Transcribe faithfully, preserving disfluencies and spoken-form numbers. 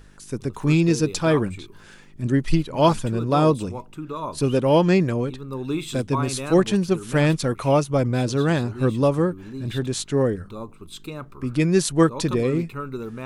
that the queen is a tyrant, and repeat often and loudly, so that all may know it, that the misfortunes of France are caused by Mazarin, her lover and her destroyer. Begin this work today,